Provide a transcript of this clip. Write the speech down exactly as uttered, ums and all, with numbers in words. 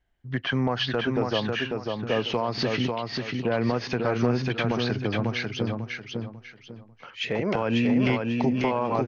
Bütün maçları bütün kazanmış. kazanmış. Soğansı Fil, Real Madrid'e karşı bütün maçları kazanmış. Şey mi? Kupa, Kupa,